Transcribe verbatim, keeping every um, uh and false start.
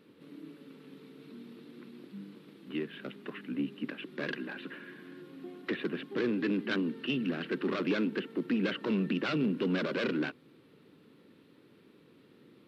Y esas dos líquidas perlas que se desprenden tranquilas de tus radiantes pupilas, convidándome a beberla.